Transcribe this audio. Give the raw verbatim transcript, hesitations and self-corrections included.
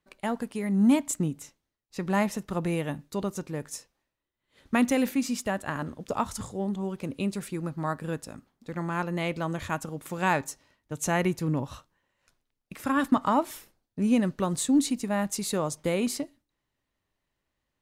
elke keer net niet. Ze blijft het proberen, totdat het lukt. Mijn televisie staat aan. Op de achtergrond hoor ik een interview met Mark Rutte. De normale Nederlander gaat erop vooruit. Dat zei hij toen nog. Ik vraag me af wie in een plantsoensituatie zoals deze